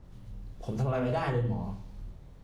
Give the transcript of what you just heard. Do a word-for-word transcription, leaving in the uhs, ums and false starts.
ผมทำอะไรไม่ได้เลยหมอ